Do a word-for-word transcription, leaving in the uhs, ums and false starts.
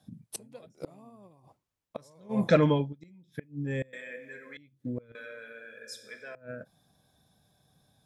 هم تصدق أصلًا آه، آه، أصلهم آه. كانوا موجودين في الن النرويج و اسمه إيه ده